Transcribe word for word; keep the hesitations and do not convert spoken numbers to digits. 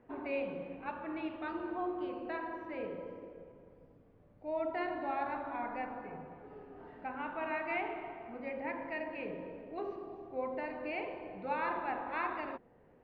अपने पंखों के तह से कोटर द्वारा आगत थे। कहाँ पर आ गए? मुझे ढक करके उस कोटर के द्वार पर आकर